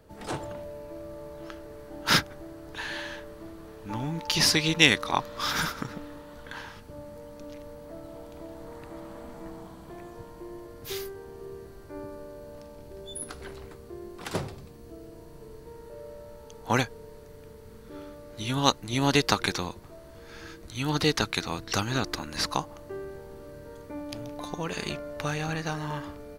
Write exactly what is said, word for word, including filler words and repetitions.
のんきすぎねえかあれ、庭、庭出たけど、庭出たけどダメだったんですか？これいっぱいあれだな。